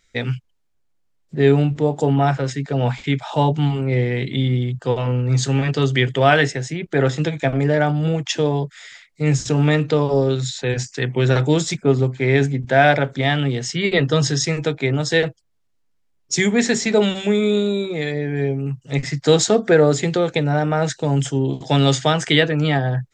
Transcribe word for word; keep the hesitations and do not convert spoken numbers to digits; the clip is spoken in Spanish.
de un poco más así como hip hop mm, eh, y con instrumentos virtuales y así, pero siento que Camila era mucho instrumentos este pues acústicos, lo que es guitarra, piano y así, entonces siento que no sé, si hubiese sido muy eh, exitoso, pero siento que nada más con su con los fans que ya tenía